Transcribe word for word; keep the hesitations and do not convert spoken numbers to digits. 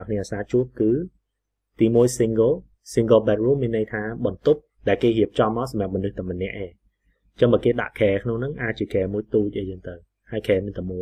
nhà xa chú cứ tí môi single single bedroom bên đây thá bọn tốt đại kia hiệp cho mốt mà mình được tầm mình nè cho mà cái đặt kè không nắng ai chỉ kè mỗi tu vậy dân tờ hai kè mình tầm